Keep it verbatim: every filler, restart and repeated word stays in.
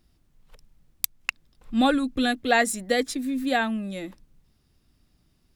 Mɔlu kple kple azidetsi vivi a ŋunye.